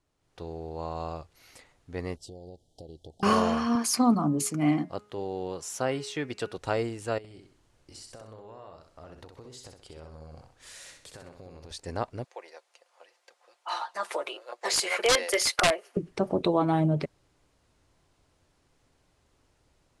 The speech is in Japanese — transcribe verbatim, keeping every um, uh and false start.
とはベネチアだったりとか、ああ、そうなんですね。あと最終日ちょっと滞在したのはあれどこでしたっけ、あの北の方のとしてなナポリだっけ、あれどこだっけ、あ、ナポリ。ナポリ私、フレンツで、しか行ったことがないので。